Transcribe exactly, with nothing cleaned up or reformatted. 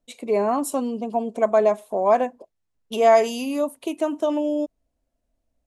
as crianças, não tem como trabalhar fora. E aí eu fiquei tentando